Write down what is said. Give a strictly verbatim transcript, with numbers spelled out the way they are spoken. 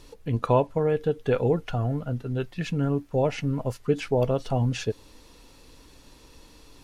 incorporated the Old Town and an additional portion of Bridgewater Township.